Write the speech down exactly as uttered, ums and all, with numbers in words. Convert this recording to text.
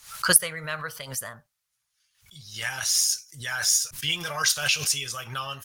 because they remember things then. Yes, yes. Being that our specialty is like non